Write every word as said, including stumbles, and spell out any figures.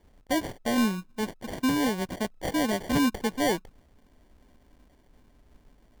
This then was the small that appeared at him to hope.